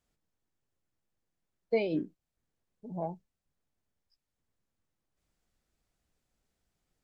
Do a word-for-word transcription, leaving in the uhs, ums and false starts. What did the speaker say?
Sei. Uhum.